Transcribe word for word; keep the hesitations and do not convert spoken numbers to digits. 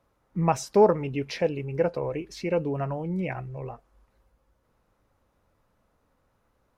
Ma stormi di uccelli migratori si radunano ogni anno là.